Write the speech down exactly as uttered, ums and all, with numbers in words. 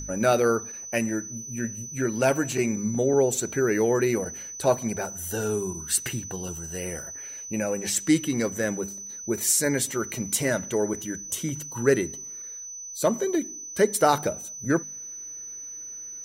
another, and you're you're you're leveraging moral superiority or talking about those people over there, you know, and you're speaking of them with with sinister contempt or with your teeth gritted. Something to take stock of. You're